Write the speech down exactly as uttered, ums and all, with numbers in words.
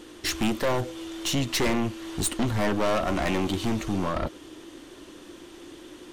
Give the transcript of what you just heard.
Später, Chi Cheng ist unheilbar an einem Gehirntumor